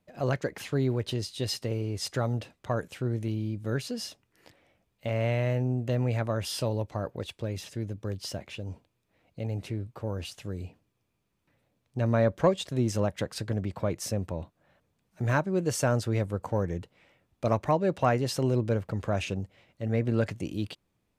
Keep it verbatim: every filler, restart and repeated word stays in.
Electric three, which is just a strummed part through the verses. And then we have our solo part, which plays through the bridge section and into chorus three. Now my approach to these electrics are going to be quite simple. I'm happy with the sounds we have recorded, but I'll probably apply just a little bit of compression and maybe look at the E Q